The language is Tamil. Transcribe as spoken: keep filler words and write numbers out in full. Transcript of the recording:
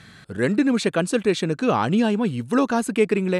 ரெண்டு நிமிஷ கன்ஸல்டேஷனுக்கு அநியாயமா இவ்ளோ காசு கேக்குறீங்களே!